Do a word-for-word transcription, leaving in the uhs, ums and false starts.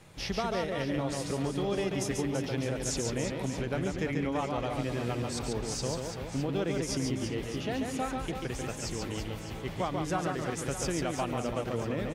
Cibale è il nostro motore di seconda generazione, completamente rinnovato alla fine dell'anno scorso, un motore che significa efficienza e prestazioni. E qua a Misano le prestazioni la fanno da padrone.